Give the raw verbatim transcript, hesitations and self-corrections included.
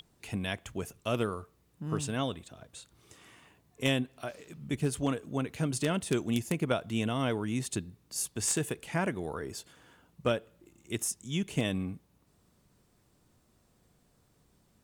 connect with other mm. personality types. And I, because when it, when it comes down to it, when you think about D and I, we're used to specific categories, but it's you can